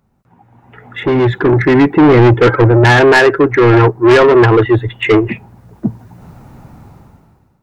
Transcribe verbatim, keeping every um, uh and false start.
She is contributing editor of the mathematical journal Real Analysis Exchange.